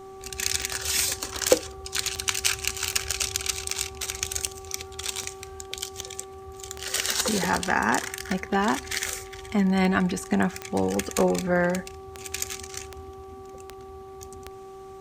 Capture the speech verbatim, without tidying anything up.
So you have that, like that. And then I'm just gonna fold over